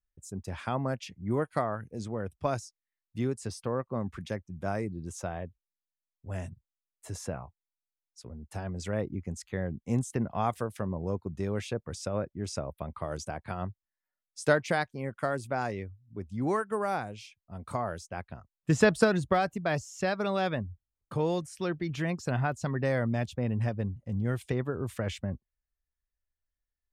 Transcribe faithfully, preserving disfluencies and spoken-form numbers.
It's into how much your car is worth. Plus, view its historical and projected value to decide when to sell. So when the time is right, you can secure an instant offer from a local dealership or sell it yourself on cars dot com. Start tracking your car's value with your garage on cars dot com. This episode is brought to you by seven eleven. Cold, slurpy drinks on a hot summer day are a match made in heaven, and your favorite refreshment